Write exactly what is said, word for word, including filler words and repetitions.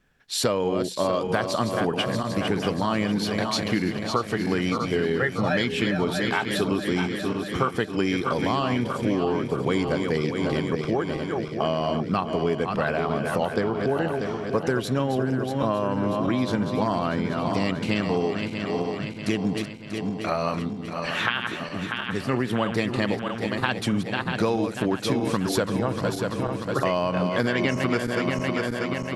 So uh, that's unfortunate because the Lions executed perfectly. Their formation was absolutely perfectly aligned for the way that they did report, um, not the way that Brad Allen thought they reported. But there's no um, reason why Dan Campbell didn't, didn't um, have, there's no reason why Dan Campbell had to go for two from the seven yard line. Um, and then again from the